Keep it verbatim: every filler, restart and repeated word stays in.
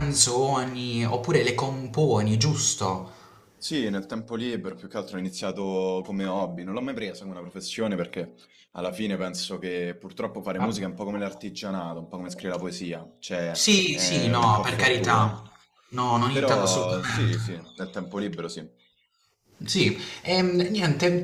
canzoni oppure le componi, giusto? Sì, nel tempo libero più che altro ho iniziato come hobby, non l'ho mai presa come una professione perché alla fine penso che purtroppo fare Ah, musica è un po' come l'artigianato, un po' come scrivere la poesia, cioè sì, sì, è un no, po' per freddura. carità. No, non intendo Però sì, assolutamente. sì, nel tempo libero sì. Sì, ehm, niente,